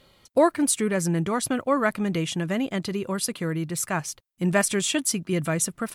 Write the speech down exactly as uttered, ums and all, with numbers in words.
or construed as an endorsement or recommendation of any entity or security discussed. Investors should seek the advice of professionals